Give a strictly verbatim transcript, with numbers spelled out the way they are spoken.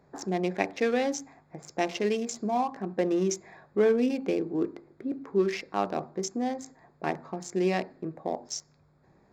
Manufacturers, especially small companies, worry they would be pushed out of business by costlier imports.